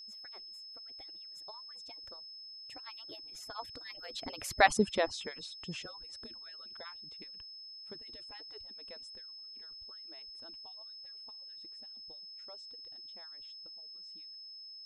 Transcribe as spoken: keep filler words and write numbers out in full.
his friends, for with them he was always gentle, trying in his soft language and expressive gestures to show his goodwill and gratitude, for they defended him against their ruder playmates, and following their father's example, trusted and cherished the homeless youth.